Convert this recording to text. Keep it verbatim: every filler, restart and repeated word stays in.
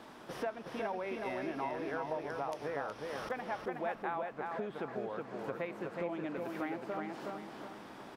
seventeen oh eight in and all the air bubbles out there, we're going to have to wet out the Coosa board, the face that's going into the transom.